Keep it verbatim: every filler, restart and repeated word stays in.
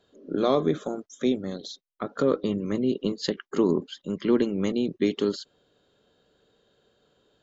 Larviform females occur in many insect groups, including many beetle species.